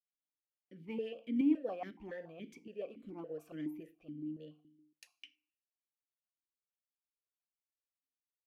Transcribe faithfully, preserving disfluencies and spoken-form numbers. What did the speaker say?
Thĩ nĩ ĩmwe ya planet iria ikoragwo solar system-inĩ.